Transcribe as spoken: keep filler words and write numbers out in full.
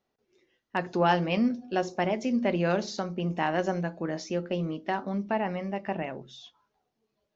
Actualment, les parets interiors són pintades amb decoració que imita un parament de carreus.